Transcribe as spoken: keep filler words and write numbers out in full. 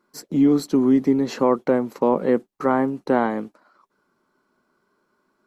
It was used within a short time for a prime time.